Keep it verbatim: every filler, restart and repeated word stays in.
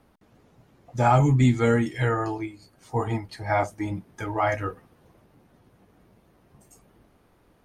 That would be very early for him to have been the writer.